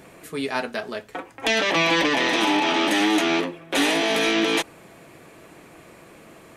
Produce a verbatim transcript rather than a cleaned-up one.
before you added that lick.